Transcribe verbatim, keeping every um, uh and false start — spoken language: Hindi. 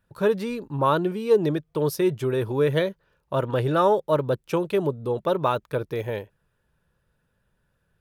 मुखर्जी मानवीय निमित्तों से जुड़े हुए हैं और महिलाओं और बच्चों के मुद्दों पर बात करते हैं।